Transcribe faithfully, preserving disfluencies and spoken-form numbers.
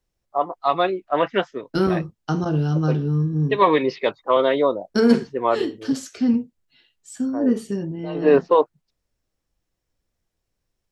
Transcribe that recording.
あま、余り、余りますよ。はい。うん。余る余る。本当に。うんうん。ケバブにしか使わないようなうん。感じでもあるんで。確かに。そうはい。ですよなんで、ね。そう